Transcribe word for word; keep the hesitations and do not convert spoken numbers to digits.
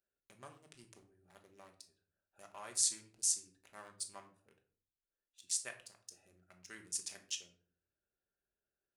Among the people who had alighted, her eye soon perceived Clarence Mumford. She stepped up to him and drew his attention.